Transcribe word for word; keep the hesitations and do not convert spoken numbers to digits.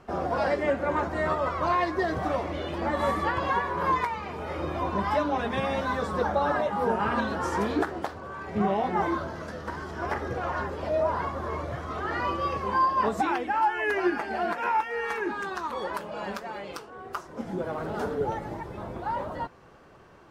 Vai dentro Matteo, vai dentro! Mettiamole meglio ste palle, sì, no. Così, dai, dai, dai!